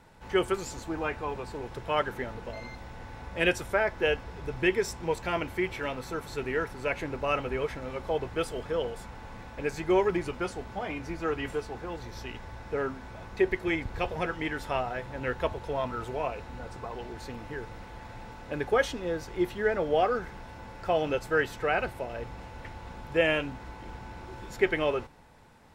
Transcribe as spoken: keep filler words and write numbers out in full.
Geophysicists, we like all this little topography on the bottom. And it's a fact that the biggest, most common feature on the surface of the Earth is actually in the bottom of the ocean. They're called abyssal hills. And as you go over these abyssal plains, these are the abyssal hills you see. They're typically a couple hundred meters high, and they're a couple kilometers wide. And that's about what we're seeing here. And the question is, if you're in a water column that's very stratified, then skipping all the